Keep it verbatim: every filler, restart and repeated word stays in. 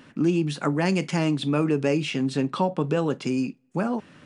leaves orangutans' motivations and culpability, well,